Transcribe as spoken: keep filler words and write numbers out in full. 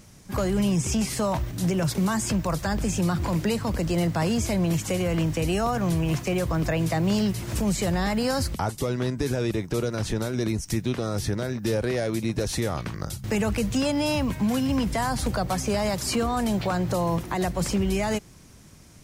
De un inciso de los más importantes y más complejos que tiene el país, el Ministerio del Interior, un ministerio con treinta mil funcionarios. Actualmente es la directora nacional del Instituto Nacional de Rehabilitación. Pero que tiene muy limitada su capacidad de acción en cuanto a la posibilidad de